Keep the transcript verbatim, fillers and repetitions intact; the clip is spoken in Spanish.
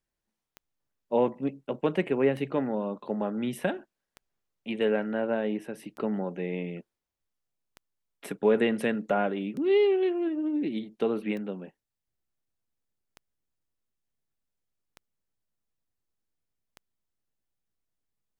O, mi- o ponte que voy así como, como a misa y de la nada es así como de se pueden sentar y, y todos viéndome.